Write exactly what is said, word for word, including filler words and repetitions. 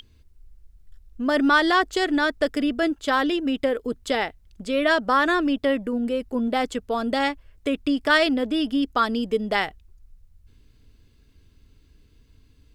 मरमाला झरना तकरीबन चाली मीटर उच्चा ऐ, जेह्‌ड़ा बारां मीटर डूंह्गे कुंडै च पौंदा ऐ ते टीकाय नदी गी पानी दिंदा ऐ।